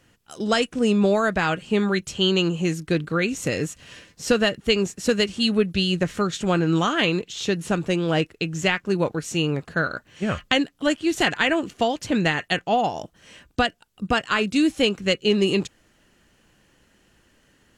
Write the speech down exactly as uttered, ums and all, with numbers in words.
likely more about him retaining his good graces so that things so that he would be the first one in line should something like exactly what we're seeing occur. Yeah. And like you said, I don't fault him that at all. But but I do think that in the